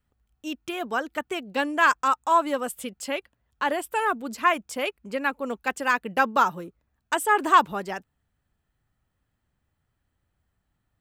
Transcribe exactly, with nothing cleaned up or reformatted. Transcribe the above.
ई table कतेक गन्दा आ अव्यवस्थित छैक आ रेस्तरां बुझाइत छैक जेना कोनो कचराक डब्बा होइ। असर्धा भऽ जायत।